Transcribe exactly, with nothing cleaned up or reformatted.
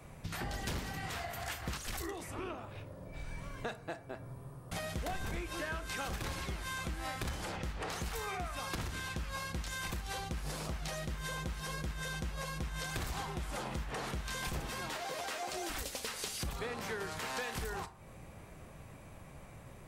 One beat down coming. Avengers, Avengers.